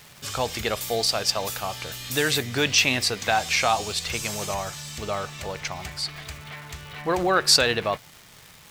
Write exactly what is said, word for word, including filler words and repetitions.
difficult to get a full-size helicopter. There's a good chance that that shot was taken with our, with our electronics. We're, we're excited about